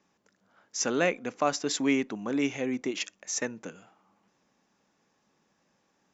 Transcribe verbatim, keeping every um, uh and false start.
select the fastest way to Malay Heritage Centre